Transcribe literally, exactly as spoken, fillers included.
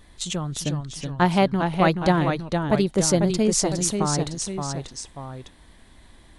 Johnson, Johnson, I had not I quite done, but if the Senate is satisfied, satisfied